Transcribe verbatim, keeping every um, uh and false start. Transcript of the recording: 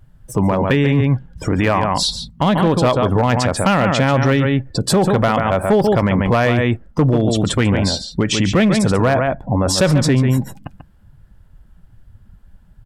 and well-being through the arts. I caught up with writer Farah Chowdhury to talk about her forthcoming play, The Walls Between Us, which she brings to the Rep on the seventeenth